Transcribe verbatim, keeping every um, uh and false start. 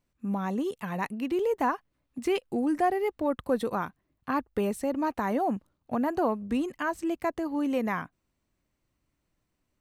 ᱢᱟᱹᱞᱤᱭ ᱟᱲᱟᱜ ᱜᱤᱰᱤ ᱞᱮᱫᱟ ᱡᱮ ᱩᱞ ᱫᱟᱨᱮ ᱨᱮ ᱯᱚᱴᱠᱚᱡᱚᱜᱼᱟ ᱟᱨ ᱯᱮ ᱥᱮᱨᱢᱟ ᱛᱟᱭᱚᱢ ᱚᱱᱟ ᱫᱚ ᱵᱤᱱ ᱟᱸᱥ ᱞᱮᱠᱟᱛᱮ ᱦᱩᱭ ᱞᱮᱱᱟ ᱾